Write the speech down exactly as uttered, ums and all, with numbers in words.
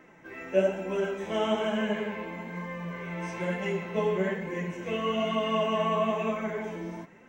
That one time, starting covered with scars.